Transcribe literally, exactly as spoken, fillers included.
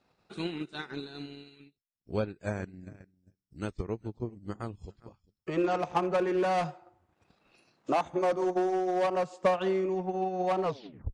تعلمون. والآن نترككم مع الخطبة. إن الحمد لله نحمده ونستعينه ونستغفره